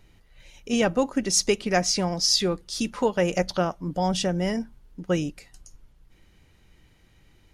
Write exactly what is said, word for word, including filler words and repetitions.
Il y a beaucoup de spéculations sur qui pourrait être Benjamin Breeg.